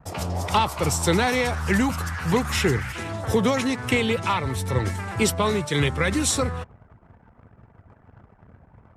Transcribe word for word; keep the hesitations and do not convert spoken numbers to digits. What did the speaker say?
Автор сценария Люк Брукшир. Художник Келли Армстронг. Исполнительный продюсер